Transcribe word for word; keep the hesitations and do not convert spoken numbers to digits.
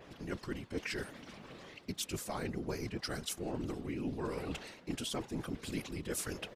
a pretty picture. It's to find a way to transform the real world into something completely different.